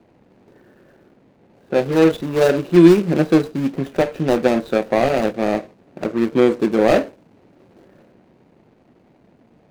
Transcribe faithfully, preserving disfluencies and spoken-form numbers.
So here's the, uh, the Huey, and this is the construction I've done so far. I've, uh, I've removed the door.